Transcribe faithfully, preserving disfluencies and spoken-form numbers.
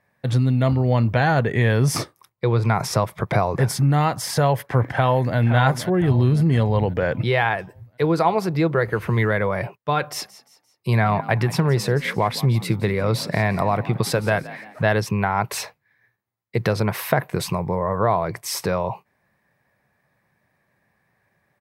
And the number one bad is it was not self-propelled. It's not self-propelled, and oh, that's where you lose me a little bit. Yeah, it was almost a deal breaker for me right away. But, you know, I did some research, watched some YouTube videos, and a lot of people said that that is not, it doesn't affect the snowblower overall. It's still